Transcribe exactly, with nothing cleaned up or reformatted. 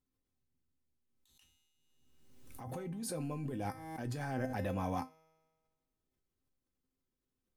Akwai Dutsen Mambila a Jihar Adamawa.